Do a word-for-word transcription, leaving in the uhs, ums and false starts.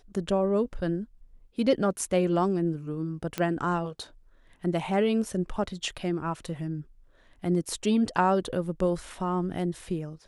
the door open, he did not stay long in the room, but ran out, and the herrings and pottage came after him, and it streamed out over both farm and field.